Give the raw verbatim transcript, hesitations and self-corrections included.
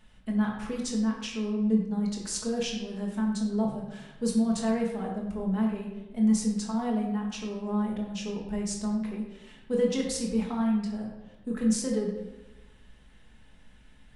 In that preternatural midnight excursion with her phantom lover was more terrified than poor Maggie in this entirely natural ride on a short-paced donkey, with a gypsy behind her, who considered